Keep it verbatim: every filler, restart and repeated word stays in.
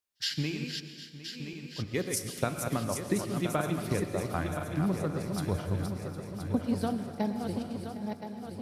Schnee, Schnee, und jetzt pflanzt man noch dicht in die beiden Pferde rein. Du musst das vorstellen. Und die Sonne, ganz